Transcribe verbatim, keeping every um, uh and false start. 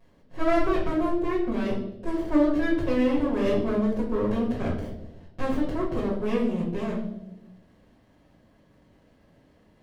However, on the third night, the soldier carried away one of the golden cups, as a token of where he had been.